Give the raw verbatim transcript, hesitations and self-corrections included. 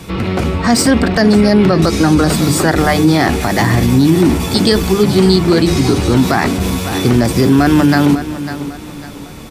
Hasil pertandingan babak enam belas besar lainnya pada hari Minggu tiga puluh Juni dua ribu dua puluh empat, timnas Jerman menang